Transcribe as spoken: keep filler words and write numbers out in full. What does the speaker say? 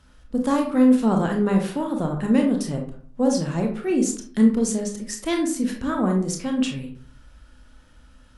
But thy grandfather and my father, Amenhotep, was a high priest and possessed extensive power in this country.